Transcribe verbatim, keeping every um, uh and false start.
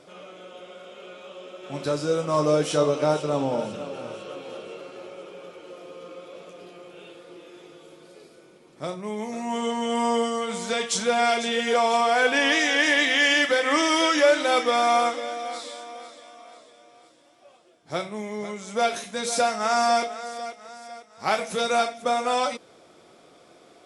منتظر ناله‌های شب قدرم و هنوز ذکر علی یا علی به روی لبم، هنوز وقت سحر حرف ربنا